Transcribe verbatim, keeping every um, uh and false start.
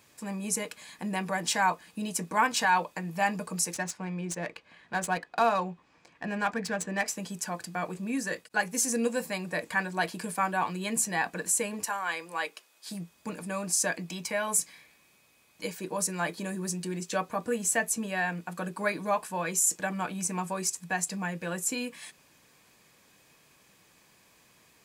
in music and then branch out. You need to branch out and then become successful in music. And I was like, oh. And then that brings me on to the next thing he talked about with music. Like, this is another thing that kind of, like, he could have found out on the internet, but at the same time, like, he wouldn't have known certain details if it wasn't, like, you know, he wasn't doing his job properly. He said to me, um, I've got a great rock voice, but I'm not using my voice to the best of my ability.